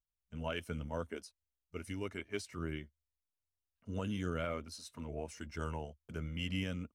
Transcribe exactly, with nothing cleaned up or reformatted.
in life and the markets. But if you look at history, one year out, this is from the Wall Street Journal, the median